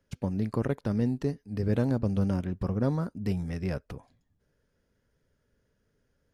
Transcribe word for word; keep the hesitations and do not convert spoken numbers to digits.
responde incorrectamente, deberán abandonar el programa de inmediato.